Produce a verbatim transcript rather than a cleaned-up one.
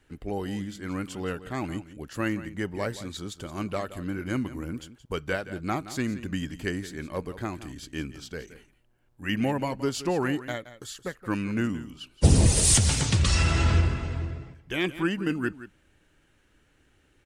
Employees in Rensselaer County were trained to give licenses to undocumented immigrants, but that did not seem to be the case in other counties in the state. Read more about this story at Spectrum News. Dan Friedman... Re-